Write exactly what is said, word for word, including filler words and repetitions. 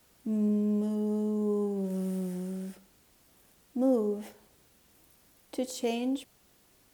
move, move. To change,